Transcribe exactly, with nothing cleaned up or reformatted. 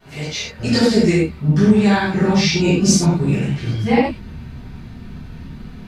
I to wtedy buja, rośnie i smakuje lepiej.